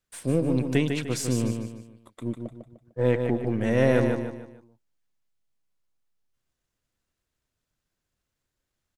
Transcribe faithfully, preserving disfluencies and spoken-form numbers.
Fungo, não tem, tipo assim, é, cogumelo.